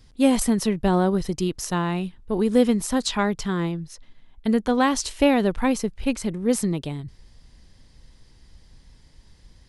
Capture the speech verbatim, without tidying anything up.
"Yes," answered Bella with a deep sigh, "but we live in such hard times, and at the last fair the price of pigs had risen again."